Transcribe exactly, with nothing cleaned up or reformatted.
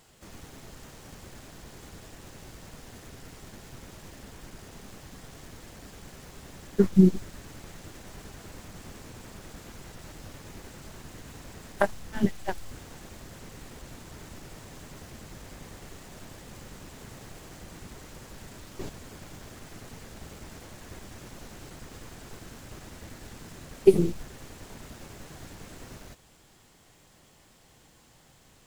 Uhum. Ah, legal. Sim.